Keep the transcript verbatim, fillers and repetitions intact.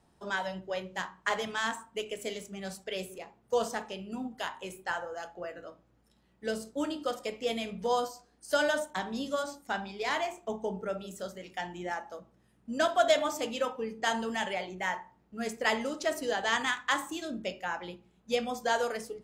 tomado en cuenta, además de que se les menosprecia, cosa que nunca he estado de acuerdo. Los únicos que tienen voz son los amigos, familiares o compromisos del candidato. No podemos seguir ocultando una realidad. Nuestra lucha ciudadana ha sido impecable y hemos dado resultados